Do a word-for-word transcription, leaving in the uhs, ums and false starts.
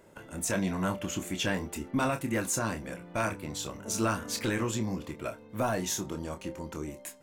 Anziani non autosufficienti, malati di Alzheimer, Parkinson, S L A, sclerosi multipla. Vai su dognoki punto it.